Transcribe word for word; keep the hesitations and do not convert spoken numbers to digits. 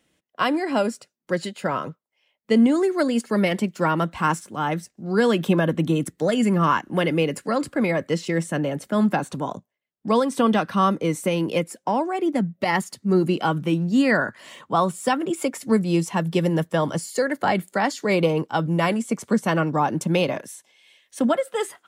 I'm your host, Bridget Trong. The newly released romantic drama Past Lives really came out of the gates blazing hot when it made its world premiere at this year's Sundance Film Festival. Rolling Stone dot com is saying it's already the best movie of the year, while seventy-six reviews have given the film a certified fresh rating of ninety-six percent on Rotten Tomatoes. So what is this